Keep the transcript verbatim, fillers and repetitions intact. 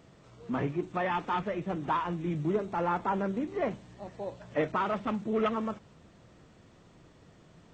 Mahigit pa yata sa isang daan libo yan talata ng Biblia. Opo. Eh, para sampu lang ang mat...